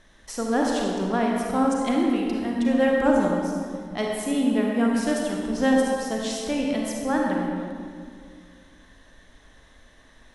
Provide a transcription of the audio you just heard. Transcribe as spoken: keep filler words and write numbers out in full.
Celestial delights caused envy to enter their bosoms, at seeing their young sister possessed of such state and splendor.